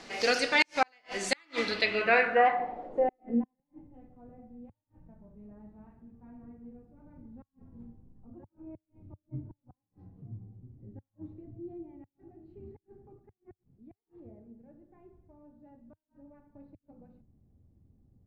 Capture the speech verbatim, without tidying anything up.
Drodzy Państwo, ale zanim do tego dojdę, chcę na ręce kolegi Jacka Pobielarza i pana Mirosława Grzanki ogromnie podziękować za uświetnienie naszego dzisiejszego spotkania. Ja wiem, drodzy Państwo, że bardzo łatwo się kogoś